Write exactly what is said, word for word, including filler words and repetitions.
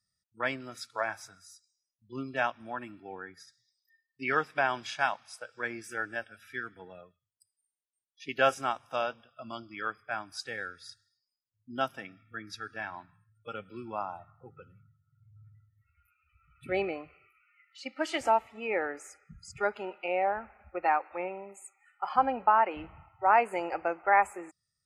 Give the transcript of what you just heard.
rainless grasses, bloomed out morning glories, the earthbound shouts that raise their net of fear below. She does not thud among the earthbound stairs. Nothing brings her down but a blue eye opening. Dreaming, she pushes off years, stroking air without wings, a humming body rising above grasses